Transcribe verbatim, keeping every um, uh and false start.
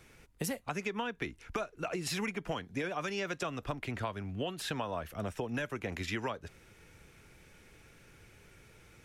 Is it? I think it might be. But this is a really good point. The, I've only ever done the pumpkin carving once in my life, and I thought never again, because you're right. The